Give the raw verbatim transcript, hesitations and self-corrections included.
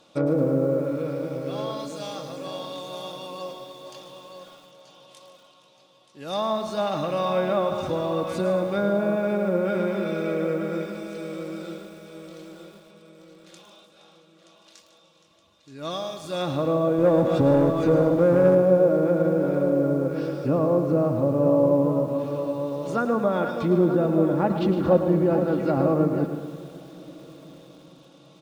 يا زهراء يا زهراء يا فاطمة يا زهراء يا فاطمة يا زهراء زن و مرد پیر و جوان هر کی میخواد ببیاد از زهرا رو